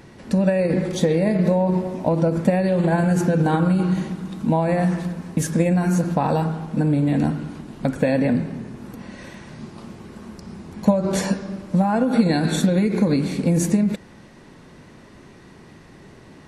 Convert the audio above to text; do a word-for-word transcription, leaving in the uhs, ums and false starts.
Torej, če je kdo od akterjev danes med nami, moje iskrena zahvala namenjena akterjem. Kot varuhinja človekovih in s tem